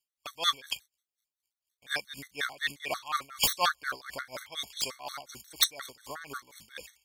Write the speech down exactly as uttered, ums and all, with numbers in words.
above it. And I didn't get, I didn't get a high enough start there like I had hoped, so I'll have to fix that with the grinder a little bit.